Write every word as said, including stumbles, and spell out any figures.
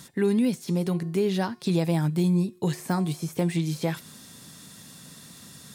L'ONU estimait donc déjà qu'il y avait un déni au sein du système judiciaire.